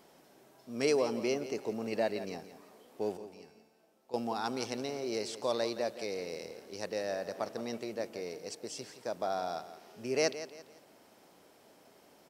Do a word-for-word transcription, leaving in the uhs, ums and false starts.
meio ambiente comunidade-nya, povo-nya. Como ami hene e escola ida que e ada departamento ida que específica ba diret